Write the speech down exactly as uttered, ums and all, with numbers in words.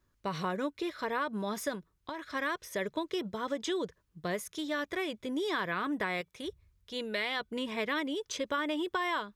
पहाड़ों के खराब मौसम और खराब सड़कों के बावजूद बस की यात्रा इतनी आरामदायक थी कि मैं अपनी हैरानी छिपा नहीं पाया।